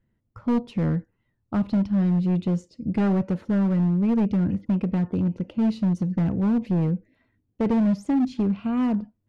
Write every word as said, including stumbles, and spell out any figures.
culture, oftentimes you just go with the flow and really don't think about the implications of that worldview. But in a sense, you had